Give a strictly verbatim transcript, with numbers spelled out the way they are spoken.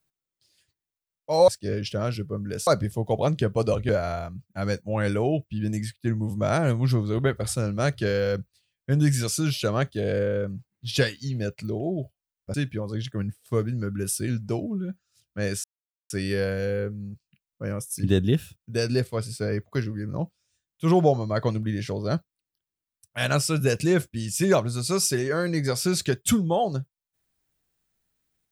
Oh, parce que justement, je vais pas me blesser. Et puis il faut comprendre qu'il n'y a pas d'orgueil à, à mettre moins lourd puis bien exécuter le mouvement. Moi, je vais vous dire bien personnellement que un des exercices justement que j'haïs mettre lourd. Puis on dirait que j'ai comme une phobie de me blesser, le dos, là. Mais c'est. Euh, voyons, c'est deadlift? Deadlift, ouais, c'est ça. Et pourquoi j'ai oublié le nom? Toujours bon moment qu'on oublie les choses, hein. Euh, non, c'est ça, deadlift. Puis, tu sais, en plus de ça, c'est un exercice que tout le monde